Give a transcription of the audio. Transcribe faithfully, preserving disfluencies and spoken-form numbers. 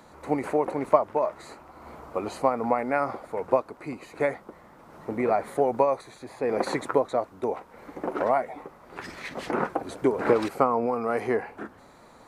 twenty-four, twenty-five bucks. But let's find them right now for a buck a piece, okay? It's gonna be like four bucks. Let's just say like six bucks out the door. All right, let's do it. Okay, we found one right here.